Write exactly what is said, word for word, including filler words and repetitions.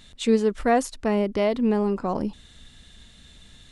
She was oppressed by a dead melancholy.